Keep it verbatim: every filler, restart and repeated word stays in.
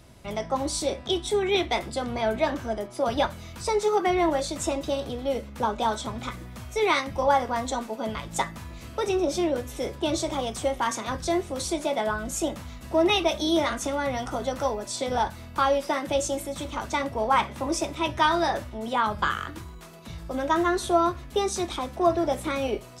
人的公式一出日本就没有任何的作用，甚至会被认为是千篇一律、老调重弹，自然国外的观众不会买账。不仅仅是如此，电视台也缺乏想要征服世界的狼性。国内的一亿两千万人口就够我吃了，花预算费心思去挑战国外，风险太高了，不要吧。我们刚刚说电视台过度的参与，